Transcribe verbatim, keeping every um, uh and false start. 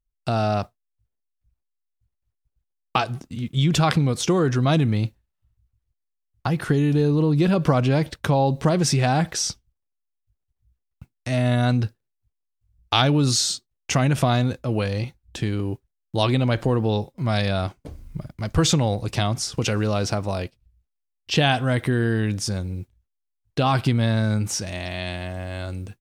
uh, I, you talking about storage reminded me, I created a little GitHub project called Privacy Hacks, and I was trying to find a way to log into my portable, my, uh, my, my personal accounts, which I realize have like chat records and documents and